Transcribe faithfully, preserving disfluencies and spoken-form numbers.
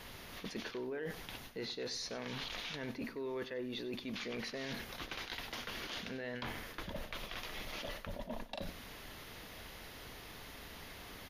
It's a cooler. It's just some empty cooler which I usually keep drinks in. And then